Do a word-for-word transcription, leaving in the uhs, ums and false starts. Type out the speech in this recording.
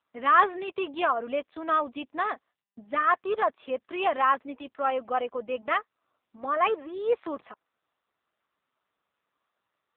राजनीतिज्ञहरूले चुनाव जित्न जाति र क्षेत्रीय राजनीति प्रयोग गरेको देख्दा मलाई रिस उठ्छ।